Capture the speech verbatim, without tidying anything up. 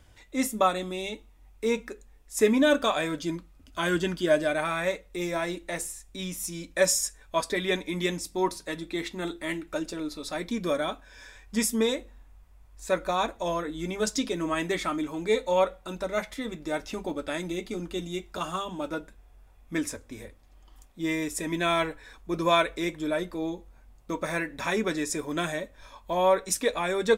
इस बारे में एक सेमिनार का आयोजन आयोजन किया जा रहा है। ए I S E C S Australian Indian sports educational and cultural society द्वारा, जिसमें सरकार और यूनिवर्सिटी के नुमाइंदे शामिल होंगे और अंतर्राष्ट्रीय विद्यार्थियों को बताएंगे कि उनके लिए कहाँ मदद मिल सकती है। ये सेमिनार बुधवार एक जुलाई को दोपहर ढाई बजे से होना है और इसके आयोजक